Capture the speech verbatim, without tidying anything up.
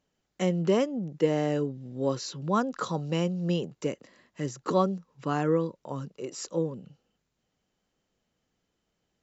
and then there was one comment made that has gone viral on its own